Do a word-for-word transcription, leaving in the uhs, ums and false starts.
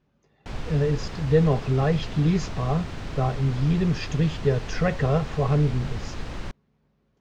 Er ist dennoch leicht lesbar, da in jedem Strich der Tracker vorhanden ist.